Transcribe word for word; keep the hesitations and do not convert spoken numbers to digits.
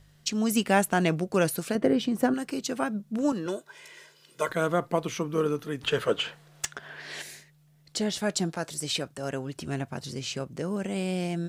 Și muzica asta ne bucură sufletele și înseamnă că e ceva bun, nu? Dacă ai avea patruzeci și opt de ore de trăit, ce ai face? Ce aș face în patruzeci și opt de ore, ultimele patruzeci și opt de ore?